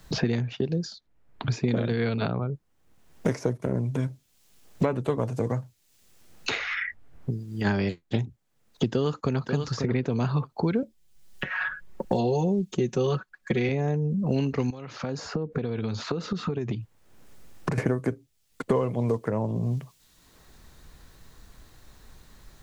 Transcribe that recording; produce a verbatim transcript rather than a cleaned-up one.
serían fieles, así que no le veo nada mal. Exactamente. Va, te toca, te toca. Y a ver, que todos conozcan todos tu secreto más oscuro o que todos crean un rumor falso pero vergonzoso sobre ti. Prefiero que todo el mundo crea un